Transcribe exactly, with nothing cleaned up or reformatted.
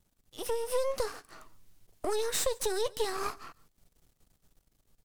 晕晕的，我要睡久一点啊。